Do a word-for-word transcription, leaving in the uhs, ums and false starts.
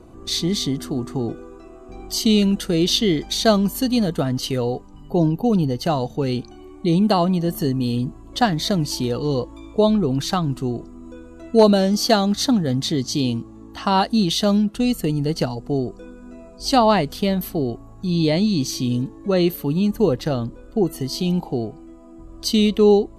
时时处处。请垂视圣斯丁的转求，巩固你的教会，领导你的子民，战胜邪恶，光荣上主。我们向圣人致敬，他一生追随你的脚步，孝爱天父，以言以行为福音作证，不辞辛苦。基督